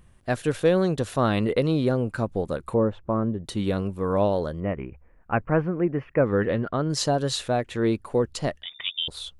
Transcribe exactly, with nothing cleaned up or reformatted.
After failing to find any young couple that corresponded to young Virol and Nettie, I presently discovered an unsatisfactory quartet.